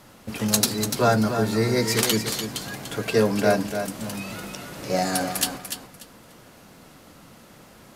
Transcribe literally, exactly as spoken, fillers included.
tunazipana kuzi execute tokea umndani. Yeah.